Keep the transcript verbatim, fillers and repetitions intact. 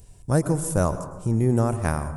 Michael felt he knew not how.